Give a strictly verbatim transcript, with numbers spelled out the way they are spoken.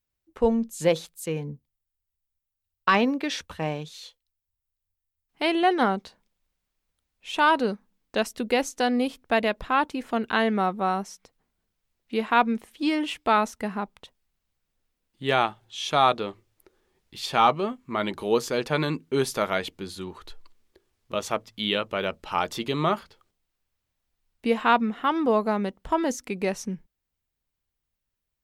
Punkt sechzehn. Ein Gespräch. Hey Lennart, schade, dass du gestern nicht bei der Party von Alma warst. Wir haben viel Spaß gehabt. Ja, schade. Ich habe meine Großeltern in Österreich besucht. Was habt ihr bei der Party gemacht? Wir haben Hamburger mit Pommes gegessen.